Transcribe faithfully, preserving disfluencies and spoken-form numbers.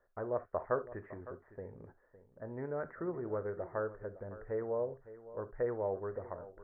I left the harp to choose its theme, and knew not truly whether the harp had been Peiwoh, or Peiwoh were the harp.